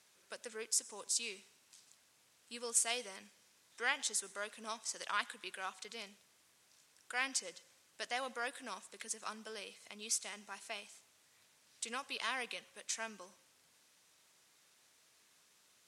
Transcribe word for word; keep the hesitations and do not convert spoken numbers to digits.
but the root supports you. You will say then, branches were broken off so that I could be grafted in. Granted, but they were broken off because of unbelief, and you stand by faith. Do not be arrogant, but tremble.